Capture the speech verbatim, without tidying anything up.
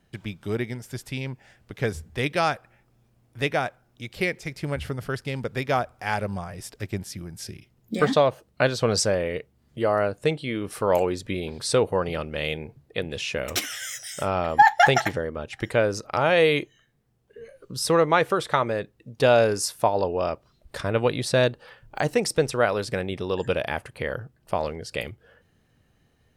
should be good against this team because they got they got you can't take too much from the first game, but they got atomized against U N C. Yeah. First off, I just want to say, Yara, thank you for always being so horny on Maine in this show. um, thank you very much, because I sort of my first comment does follow up kind of what you said. I think Spencer Rattler is going to need a little bit of aftercare following this game.